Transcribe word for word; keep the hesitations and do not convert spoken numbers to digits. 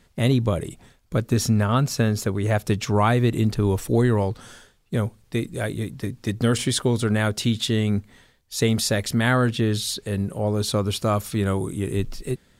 anybody. But this nonsense that we have to drive it into a four-year-old, you know, the, uh, the, the nursery schools are now teaching same-sex marriages and all this other stuff. You know, it, it